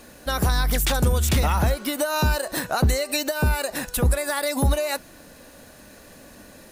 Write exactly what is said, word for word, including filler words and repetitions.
ना खाया किसका नोच के है किधर देख इधर छोकरे सारे घूम रहे